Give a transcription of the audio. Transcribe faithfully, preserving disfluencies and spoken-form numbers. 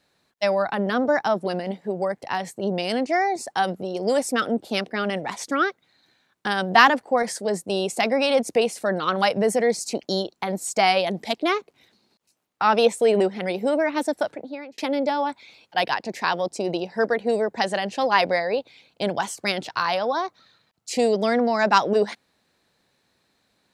There were a number of women who worked as the managers of the Lewis Mountain Campground and Restaurant. Um, that, of course, was the segregated space for non-white visitors to eat and stay and picnic. Obviously, Lou Henry Hoover has a footprint here in Shenandoah. I got to travel to the Herbert Hoover Presidential Library in West Branch, Iowa, to learn more about Lou